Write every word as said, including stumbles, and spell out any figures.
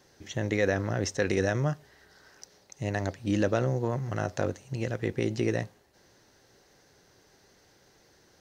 description ටික දැම්මා විස්තර ටික දැම්මා. එහෙනම් අපි ගිහිල්ලා බලමු මොනවද තව තියෙන්නේ කියලා අපේ page එකේ දැන්.